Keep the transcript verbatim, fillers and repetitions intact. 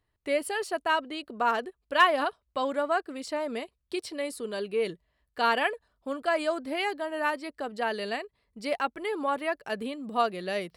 तेसर शताब्दीक बाद प्रायः पौरवक विषयमे किछु नहि सुनल गेल, कारण हुनका यौधेय गणराज्य कब्जा लेलनि जे अपने मौर्यक अधीन भऽ गेलथि।